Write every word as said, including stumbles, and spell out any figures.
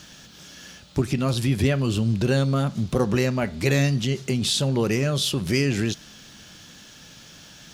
porque nós vivemos um drama, um problema grande em São Lourenço. Vejo isso